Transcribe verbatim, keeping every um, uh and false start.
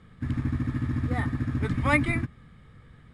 Yeah. It's blinking?